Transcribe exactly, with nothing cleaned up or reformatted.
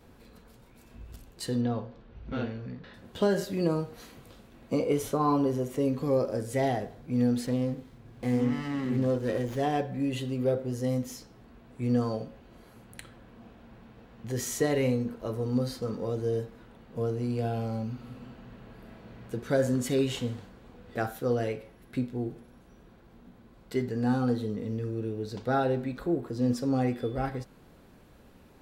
to know. Right. You know what I mean? Plus, you know, in Islam there's a thing called azab, you know what I'm saying? And, mm. you know, the azab usually represents, you know, the setting of a Muslim or the, or the, um, the presentation. I feel like people did the knowledge and, and knew what it was about, it'd be cool, because then somebody could rock it.